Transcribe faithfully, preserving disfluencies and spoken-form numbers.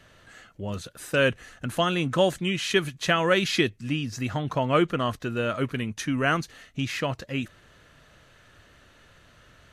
was third. And finally, in golf news, Shiv Chaurashit leads the Hong Kong Open after the opening two rounds. He shot a